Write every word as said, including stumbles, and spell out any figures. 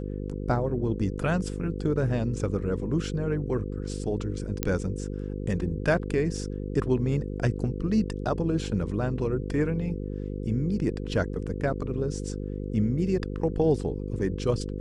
the power will be transferred to the hands of the revolutionary workers, soldiers, and peasants, and in that case, it will mean a complete abolition of landlord tyranny, immediate check of the capitalists, immediate proposal of a just